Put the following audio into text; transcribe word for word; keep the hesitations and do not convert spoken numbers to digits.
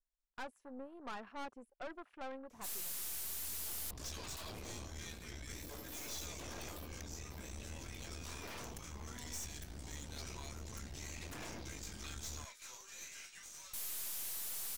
As for me, my heart is overflowing with happiness.